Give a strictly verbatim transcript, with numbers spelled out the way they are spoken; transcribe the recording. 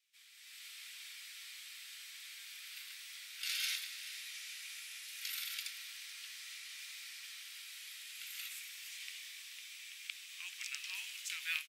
Open the hole to about